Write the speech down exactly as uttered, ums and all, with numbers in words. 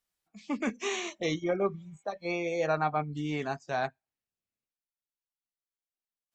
E io l'ho vista che era una bambina, cioè.